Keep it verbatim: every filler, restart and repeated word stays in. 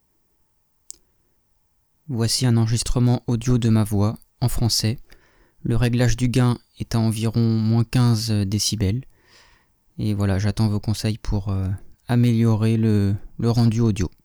Voici un enregistrement audio de ma voix, en français. Le réglage du gain est à environ moins quinze décibels. Et voilà, j'attends vos conseils pour euh, améliorer le, le rendu audio.